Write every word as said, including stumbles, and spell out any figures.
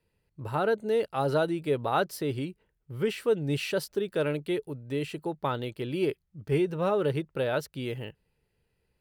भारत ने आज़ादी के बाद से ही विश्व निःशस्त्रीकरण के उद्देश्य को पाने के लिए भेदभाव रहित प्रयास किए हैं।